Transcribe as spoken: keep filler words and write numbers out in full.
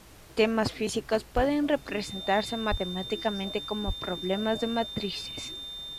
Temas físicos pueden representarse matemáticamente como problemas de matrices.